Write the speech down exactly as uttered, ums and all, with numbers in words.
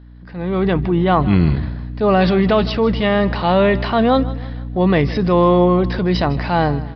可能有一点不一样。嗯，对我来说，一到秋天，卡尔他们，我每次都特别想看